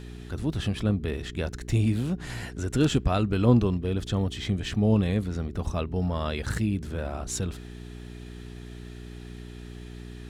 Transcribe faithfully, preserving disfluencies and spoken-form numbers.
כתבו את השם שלהם בשגיאת כתיב. זה טריו שפעל בלונדון ב-אלף תשע מאות שישים ושמונה, וזה מתוך האלבום היחיד והסלף